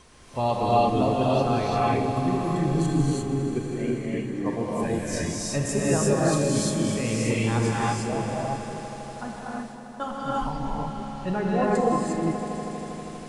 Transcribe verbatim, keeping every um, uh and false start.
Father of love and light, you the pain and troubled faces, and sit down and speak, saying, ask me, I, I, not and I want to